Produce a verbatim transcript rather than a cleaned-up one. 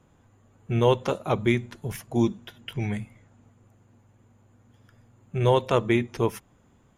Not a bit of good to me. Not a bit of